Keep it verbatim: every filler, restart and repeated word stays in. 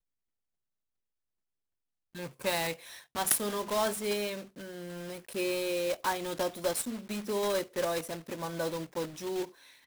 Okay, ma sono cose, mhmm, che hai notato da subito e però hai sempre mandato un po' giù,